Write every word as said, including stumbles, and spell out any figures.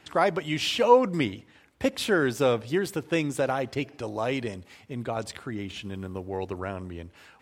described, but you showed me pictures of here's the things that I take delight in, in God's creation and in the world around me. And